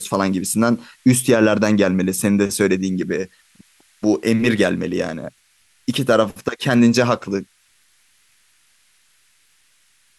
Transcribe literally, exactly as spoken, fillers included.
falan gibisinden üst yerlerden gelmeli. Senin de söylediğin gibi bu emir gelmeli yani. İki taraf da kendince haklı.